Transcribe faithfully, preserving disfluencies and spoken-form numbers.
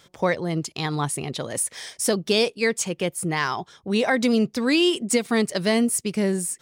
Portland, and Los Angeles. So get your tickets now. We are doing three different events because